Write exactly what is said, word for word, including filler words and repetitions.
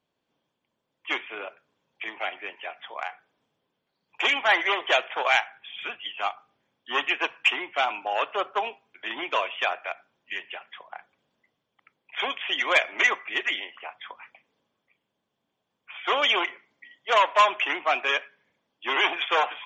就是平反冤假错案。平反冤假错案实际上也就是平反毛泽东领导下的冤假错案，除此以外没有别的冤假错案。所有要帮平反的，有人说